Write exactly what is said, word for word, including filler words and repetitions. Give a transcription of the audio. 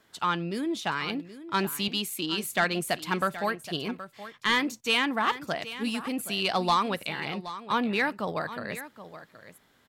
on Moonshine on, Moonshine, on C B C on starting, C B C, September, starting fourteenth, September fourteenth, and Dan Radcliffe, and Dan who you can Radcliffe, see along with Aaron on Miracle Workers. On Miracle Workers.